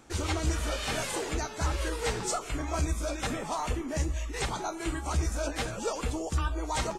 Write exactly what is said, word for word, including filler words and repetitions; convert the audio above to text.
Me manifest, that's all you got to reach. Me manifest, me argument. Even on me river, yo, too hard me why you